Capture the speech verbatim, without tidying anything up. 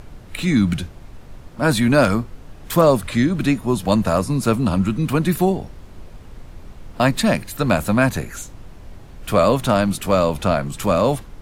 Cubed. As you know, twelve cubed equals one thousand seven hundred twenty-four. I checked the mathematics. twelve times twelve times twelve